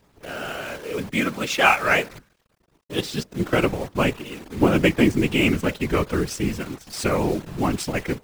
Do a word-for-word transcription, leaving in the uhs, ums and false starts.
Uh, it was beautifully shot, right? It's just incredible. Like, one of the big things in the game is, like, you go through seasons. So once, like, a